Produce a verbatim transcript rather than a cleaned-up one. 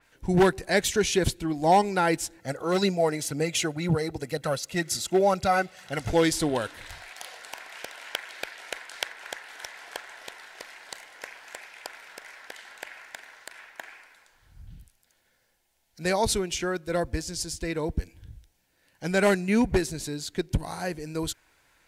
who worked extra shifts through long nights and early mornings to make sure we were able to get our kids to school on time and employees to work. And they also ensured that our businesses stayed open and that our new businesses could thrive in those